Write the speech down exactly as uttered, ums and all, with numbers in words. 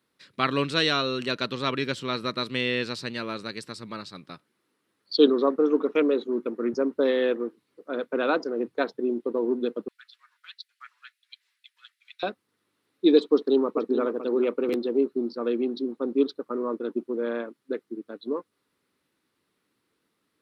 Per l'onze i el, i el catorze d'abril, que són les dates més assenyades d'aquesta Setmana Santa. Sí, nosaltres el que fem és ho temporitzem per, per edats. En aquest cas tenim tot el grup de patufets i manufets que fan un tipus d'activitat i després tenim a partir de la categoria pre-benjamí fins a l'E vint infantils que fan un altre tipus d'activitats, no?